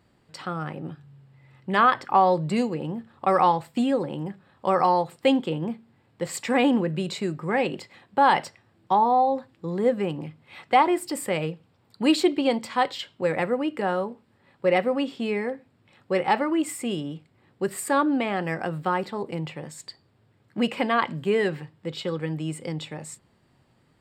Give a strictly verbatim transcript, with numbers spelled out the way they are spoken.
time. Not all doing, or all feeling, or all thinking. The strain would be too great, but all living. That is to say, we should be in touch wherever we go, whatever we hear, whatever we see, with some manner of vital interest. We cannot give the children these interests.